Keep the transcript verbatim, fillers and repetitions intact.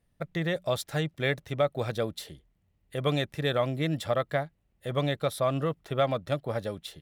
କାର୍‌ଟିରେ ଅସ୍ଥାୟୀ ପ୍ଲେଟ୍ ଥିବା କୁହାଯାଉଛି ଏବଂ ଏଥିରେ ରଙ୍ଗୀନ ଝରକା ଏବଂ ଏକ ସନ୍‌ରୁଫ୍ ଥିବା ମଧ୍ୟ କୁହାଯାଉଛି ।